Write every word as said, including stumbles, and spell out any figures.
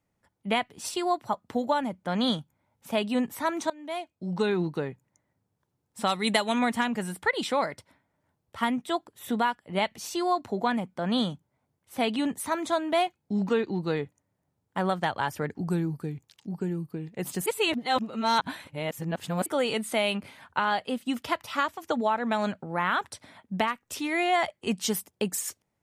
랩 쉬워 보관했더니 세균 삼천 배 우글우글. So I'll read that one more time because it's pretty short. 반쪽 수박 랩 쉬워 보관했더니 세균 삼천 배 우글우글. I love that last word, 우글우글. 우글우글. It's just, basically it's saying, uh, if you've kept half of the watermelon wrapped, bacteria, it just explodes.